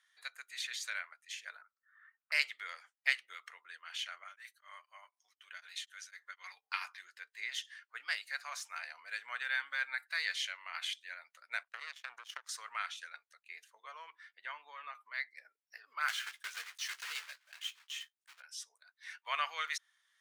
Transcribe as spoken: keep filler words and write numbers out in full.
szeretetet is és szerelmet is jelent. Egyből, egyből problémássá válik a, a kulturális közegbe való átültetés, hogy melyiket használjam, mert egy magyar embernek teljesen mást jelent, nem teljesen, de sokszor más jelent a két fogalom, egy angolnak meg máshogy közelít, sőt a németben sincs külön szóra. Van, ahol viszont